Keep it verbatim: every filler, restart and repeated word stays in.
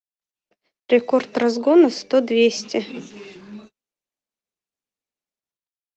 рекорд разгона сто двести